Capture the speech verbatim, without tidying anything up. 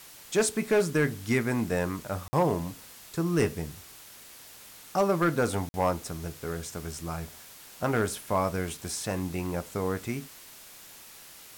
just because they're giving them a home to live in. Oliver doesn't want to live the rest of his life under his father's descending authority.